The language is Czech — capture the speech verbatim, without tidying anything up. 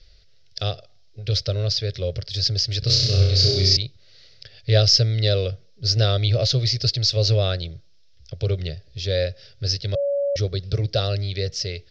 a dostanu na světlo, protože si myslím, že to hodně souvisí. Já jsem měl známýho a souvisí to s tím svazováním a podobně, že mezi těma můžou být brutální věci,